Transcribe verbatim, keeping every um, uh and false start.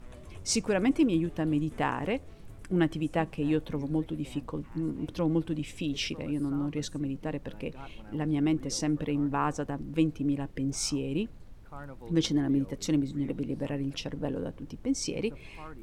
Sicuramente mi aiuta a meditare, un'attività che io trovo molto, difficol- mm, trovo molto difficile, io non, non riesco a meditare perché la mia mente è sempre invasa da ventimila pensieri, invece nella meditazione bisognerebbe liberare il cervello da tutti i pensieri